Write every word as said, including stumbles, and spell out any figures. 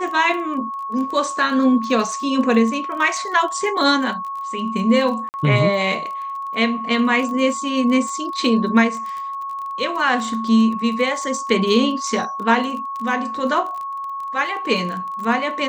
vai encostar num quiosquinho, por exemplo, mais final de semana, você entendeu? Uhum. É, é, é mais nesse, nesse sentido, mas eu acho que viver essa experiência vale, vale toda, vale a pena, vale a pena